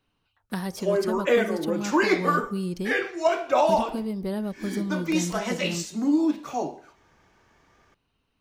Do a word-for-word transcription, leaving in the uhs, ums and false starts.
bahakiruka abakozi cyo mwaka wagwire ariko bembera abakozi mu Uganda. The Vizsla has a smooth coat